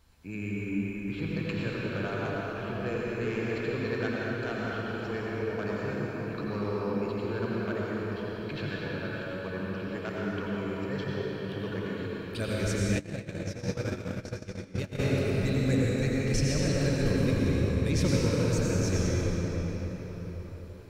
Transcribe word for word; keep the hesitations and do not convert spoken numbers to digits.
Y siempre quise recuperar, siempre el estilo que tenía en Carlos fue muy parecido, y como lo, mi estilo era muy parecido, pues quise recuperar, podemos pegarle un toque fresco, eso es lo que quise. Claro que sí, hay una canción para tiene un merengue que se llama El Tren de los Libros, me hizo recordar esa canción.